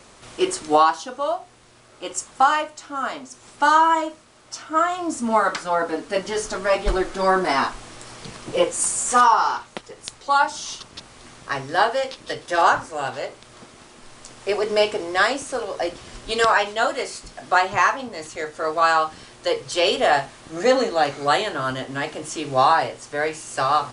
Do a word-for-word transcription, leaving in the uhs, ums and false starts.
It's washable. It's five times, five times more absorbent than just a regular doormat. It's soft, it's plush. I love it. The dogs love it. It would make a nice little, like, you know, I noticed by having this here for a while that Jada really liked laying on it, and I can see why. It's very soft.